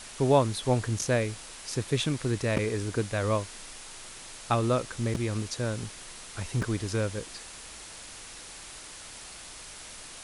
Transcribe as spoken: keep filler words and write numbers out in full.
For once, one can say, sufficient for the day is the good thereof. Our luck may be on the turn. I think we deserve it.